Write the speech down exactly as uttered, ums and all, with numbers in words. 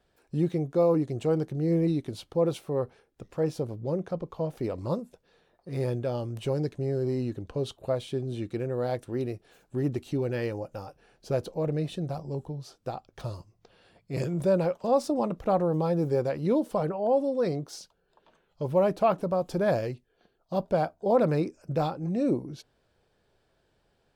You can go, you can join the community, you can support us for the price of one cup of coffee a month, and um, join the community. You can post questions, you can interact, read, read the Q and A and whatnot. So that's automation dot locals dot com. And then I also want to put out a reminder there that you'll find all the links of what I talked about today up at automate dot news.